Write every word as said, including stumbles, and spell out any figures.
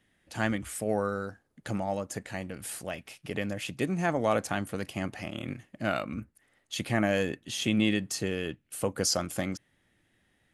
timing for Kamala to kind of like get in there. She didn't have a lot of time for the campaign. Um, she kind of she needed to focus on things